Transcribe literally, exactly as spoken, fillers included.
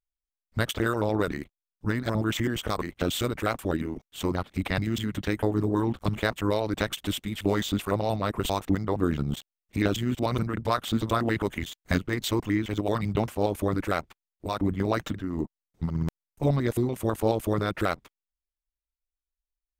Next error already. Rain Overseer's copy has set a trap for you, so that he can use you to take over the world and capture all the text-to-speech voices from all Microsoft Windows versions. He has used one hundred boxes of highway cookies as bait, so please, as a warning, don't fall for the trap. What would you like to do? Hmm. Only a fool for fall for that trap.